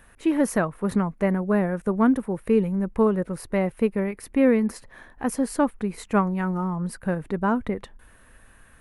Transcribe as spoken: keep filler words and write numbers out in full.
She herself was not then aware of the wonderful feeling the poor little spare figure experienced as her softly strong young arms curved about it.